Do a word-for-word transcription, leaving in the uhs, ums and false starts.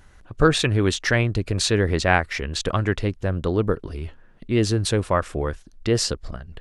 A person who is trained to consider his actions, to undertake them deliberately, is, in so far forth, disciplined.